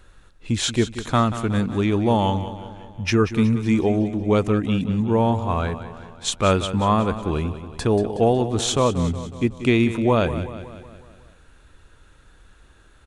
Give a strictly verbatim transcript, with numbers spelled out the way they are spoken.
He skipped confidently along, jerking the old weather-eaten rawhide spasmodically, till all of a sudden it gave way.